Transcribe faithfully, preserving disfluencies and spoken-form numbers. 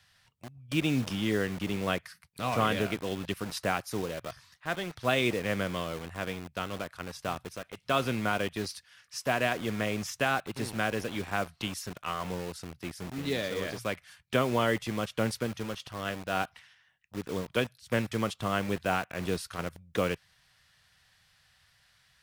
getting gear and getting like oh, trying yeah. to get all the different stats or whatever. Having played an M M O and having done all that kind of stuff, it's like it doesn't matter. Just stat out your main stat. It just mm. matters that you have decent armor or some decent things. Yeah, so yeah. It's just like don't worry too much. Don't spend too much time that with. Well, don't spend too much time with that, and just kind of go to